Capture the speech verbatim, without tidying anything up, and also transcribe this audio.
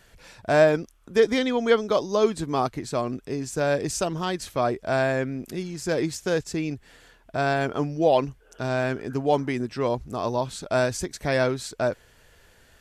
Um, the the only one we haven't got loads of markets on is uh, is Sam Hyde's fight. Um, he's uh, he's thirteen um, and one. Um, the one being the draw, not a loss. Uh, six K Os. Uh,